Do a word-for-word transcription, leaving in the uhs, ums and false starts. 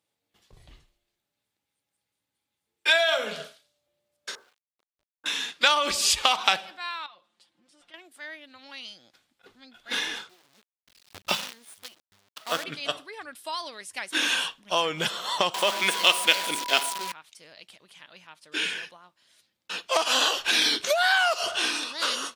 Dude! No shot! What about? This is getting very annoying. I'm sleep. I already oh, gained no. three hundred followers, guys. Please. Oh no! Oh no! No! No! We have to. I can't. We can't. We have to. Blau. Oh, no! And then